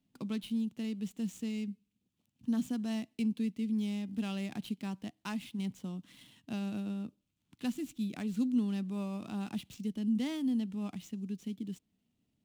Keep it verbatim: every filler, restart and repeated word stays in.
k oblečení, který byste si na sebe intuitivně brali a čekáte, až něco uh, klasický, až zhubnu, nebo uh, až přijde ten den, nebo až se budu cítit dost